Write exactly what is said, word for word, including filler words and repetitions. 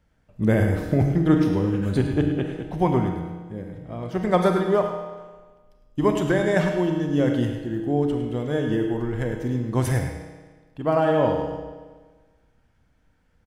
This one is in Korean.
네, 힘들어 죽어요. 쿠폰 돌리는. 예, 아, 쇼핑 감사드리고요. 이번 주 내내 하고 있는 이야기 그리고 좀 전에 예고를 해드린 것에 기반하여